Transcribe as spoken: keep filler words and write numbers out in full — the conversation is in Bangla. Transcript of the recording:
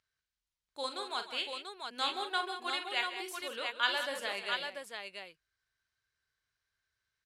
কোনো মতে নম নম করে প্র্যাকটিস হলো আলাদা জায়গায় আলাদা জায়গায়